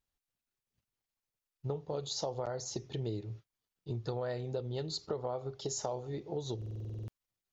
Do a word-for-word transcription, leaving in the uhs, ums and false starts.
Não pode salvar-se primeiro, então é ainda menos provável que salve os outros.